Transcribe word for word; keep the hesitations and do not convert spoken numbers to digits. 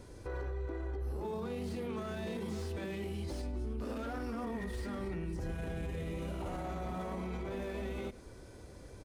Always in my space, but I know someday